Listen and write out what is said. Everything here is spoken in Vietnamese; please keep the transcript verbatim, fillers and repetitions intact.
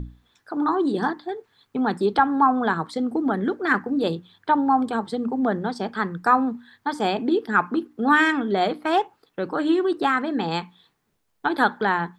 Không nói gì hết hết. Nhưng mà chị trông mong là học sinh của mình lúc nào cũng vậy, trông mong cho học sinh của mình nó sẽ thành công, nó sẽ biết học, biết ngoan, lễ phép, rồi có hiếu với cha với mẹ. Nói thật là